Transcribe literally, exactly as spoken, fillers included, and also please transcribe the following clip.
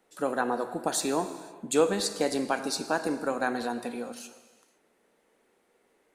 Programa d'ocupació, joves que hagin participat en programes anteriors.